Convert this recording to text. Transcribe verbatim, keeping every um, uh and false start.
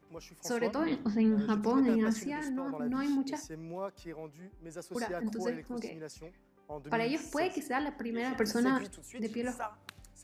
Sobre todo en, o sea, en Japón, en Asia, no, no hay muchas pura. Entonces, como que para ellos puede que sea la primera persona de piel oscura.